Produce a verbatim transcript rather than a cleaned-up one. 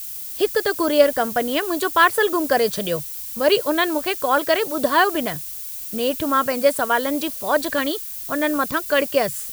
हिक त कुरियर कंपनीअ मुंहिंजो पार्सल गुम करे छॾियो, वरी उन्हनि मूंखे कॉल करे ॿुधायो बि न। नेठि मां पंहिंजे सवालनि जी फ़ौज खणी उन्हनि मथां कड़कयसि।